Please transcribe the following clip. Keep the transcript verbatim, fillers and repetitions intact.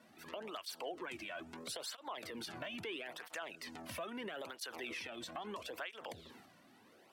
on Love Sport Radio, so some items may be out of date. Phone-in elements of these shows are not available.